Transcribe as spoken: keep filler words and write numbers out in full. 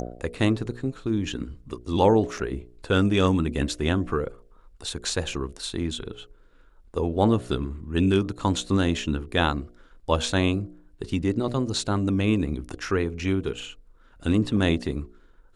they came to the conclusion that the laurel tree turned the omen against the emperor, the successor of the Caesars, though one of them renewed the consternation of Gan by saying that he did not understand the meaning of the tree of Judas, and intimating